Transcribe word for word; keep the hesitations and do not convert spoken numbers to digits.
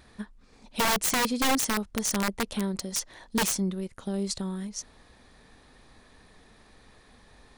He had seated himself beside the Countess, listened with closed eyes.